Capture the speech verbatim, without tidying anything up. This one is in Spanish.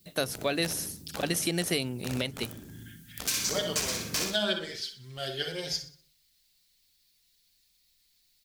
¿Cuáles, cuáles tienes en, en mente? Bueno, pues una de mis mayores